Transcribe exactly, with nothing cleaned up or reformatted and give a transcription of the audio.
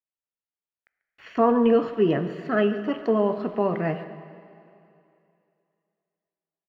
Ffoniwch fi am saith o'r gloch y bore.